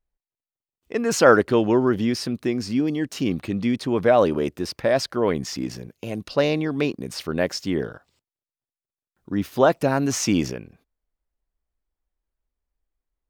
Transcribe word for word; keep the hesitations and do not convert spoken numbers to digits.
In this article, we'll review some things you and your team can do to evaluate this past growing season and plan your maintenance for next year. Reflect on the season.